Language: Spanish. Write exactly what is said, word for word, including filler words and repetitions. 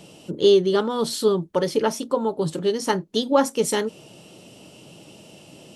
eh, digamos, uh, por decirlo así, como construcciones antiguas que se han